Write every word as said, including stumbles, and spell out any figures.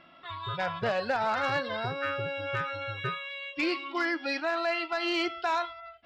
நந்தலாலா தீக்குள் விரலை வைத்தால்